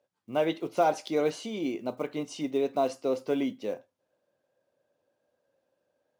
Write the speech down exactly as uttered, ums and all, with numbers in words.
Навіть у царській Росії наприкінці дев'ятнадцятого століття